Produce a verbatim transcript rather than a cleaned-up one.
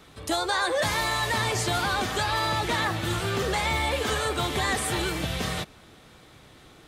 止まらない衝動が運命動かす